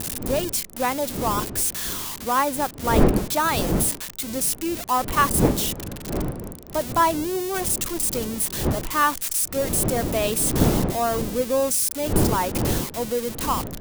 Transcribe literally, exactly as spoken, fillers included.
Great granite rocks rise up like giants to dispute our passage. But by numerous twistings, the path skirts their base or wriggles snake-like over the top